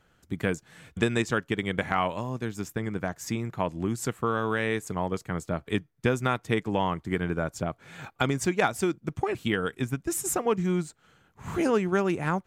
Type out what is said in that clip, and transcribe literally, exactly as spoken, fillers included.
Because then they start getting into how, oh, there's this thing in the vaccine called luciferase and all this kind of stuff. It does not take long to get into that stuff. I mean, so yeah, so the point here is that this is someone who's really, really out